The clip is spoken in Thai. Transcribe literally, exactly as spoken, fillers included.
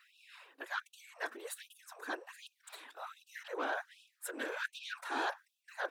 นะครับที่นักวิทยาศาสตร์สำคัญนะครับเรียกว่าเสนอที่ยังธาตุนะครับ